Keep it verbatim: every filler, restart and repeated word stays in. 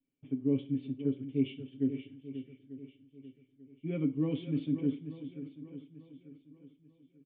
a gross misinterpretation of Scripture. You have a gross misinterpretation.